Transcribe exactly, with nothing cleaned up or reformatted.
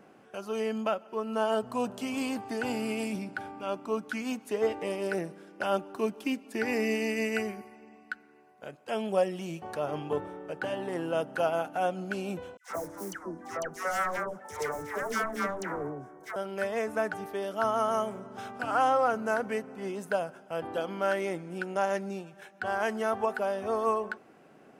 Nazoimba po nakokite, nakokite, nakokite. Natangwa likambo, batalelaka ami. Nangeza différent, awa na betisa, atama ye ningani, nanya bwaka yo.